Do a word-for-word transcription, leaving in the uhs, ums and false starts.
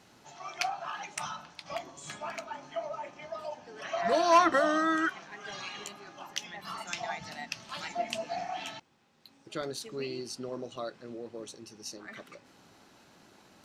Norbert! We're trying to squeeze Normal Heart and Warhorse into the same couplet.